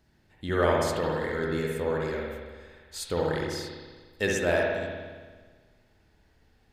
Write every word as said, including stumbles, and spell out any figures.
your own story or the authority of stories is that